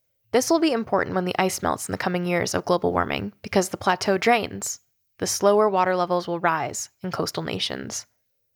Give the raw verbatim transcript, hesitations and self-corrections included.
This will be important when the ice melts in the coming years of global warming because the plateau drains. The slower water levels will rise in coastal nations.